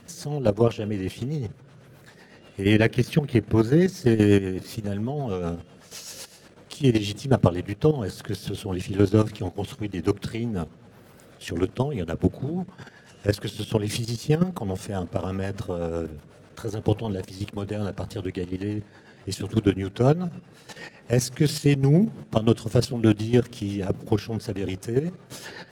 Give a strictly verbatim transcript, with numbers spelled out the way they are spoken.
sans l'avoir jamais définie. Et la question qui est posée, c'est finalement, euh, qui est légitime à parler du temps? Est-ce que ce sont les philosophes qui ont construit des doctrines sur le temps? Il y en a beaucoup. Est-ce que ce sont les physiciens qui en ont fait un paramètre euh, très important de la physique moderne à partir de Galilée et surtout de Newton? Est-ce que c'est nous, par notre façon de le dire, qui approchons de sa vérité?